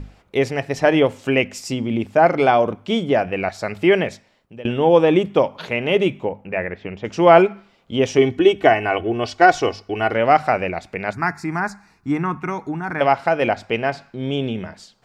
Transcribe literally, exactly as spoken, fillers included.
es necesario flexibilizar la horquilla de las sanciones del nuevo delito genérico de agresión sexual, y eso implica en algunos casos una rebaja de las penas máximas y en otro una rebaja de las penas mínimas.